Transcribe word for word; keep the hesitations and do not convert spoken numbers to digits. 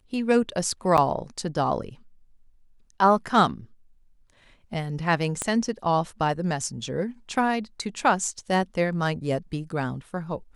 he wrote a scrawl to Dolly. "I'll come," and having sent it off by the messenger, tried to trust that there might yet be ground for hope.